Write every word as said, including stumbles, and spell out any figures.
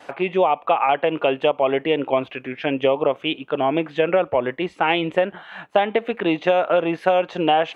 बाकी जो आपका art and culture, polity and constitution, geography, economics, general polity, science and scientific research, national